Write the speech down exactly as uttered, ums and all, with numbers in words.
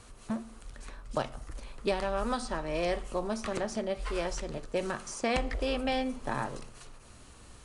Bueno, y ahora vamos a ver cómo están las energías en el tema sentimental.